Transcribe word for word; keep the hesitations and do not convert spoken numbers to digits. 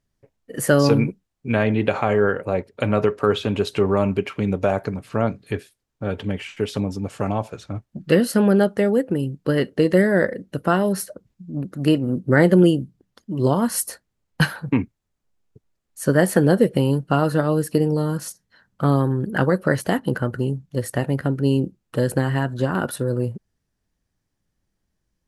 So So now you need to hire like another person just to run between the back and the front if uh, to make sure someone's in the front office, huh? there's someone up there with me, but they there the files get randomly lost. Hmm. So that's another thing. Files are always getting lost. Um, I work for a staffing company. The staffing company does not have jobs really.